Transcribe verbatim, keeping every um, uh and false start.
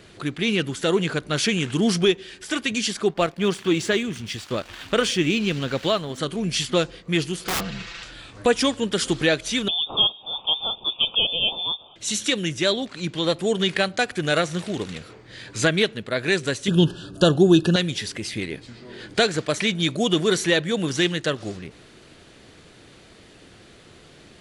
Укрепление двусторонних отношений, дружбы, стратегического партнерства и союзничества, расширение многопланового сотрудничества между странами. Подчеркнуто, что при активном системный диалог и плодотворные контакты на разных уровнях. Заметный прогресс достигнут в торгово-экономической сфере. Так, за последние годы выросли объемы взаимной торговли.